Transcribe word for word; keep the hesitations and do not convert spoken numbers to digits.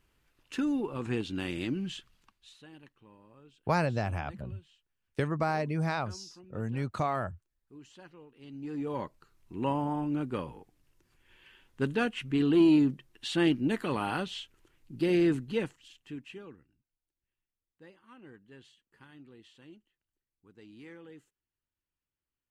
Two of his names, Santa Claus. Why did that happen? Nicholas, if you ever buy a new house or a new car, who settled in New York long ago. The Dutch believed Saint Nicholas gave gifts to children. They honored this kindly saint with a yearly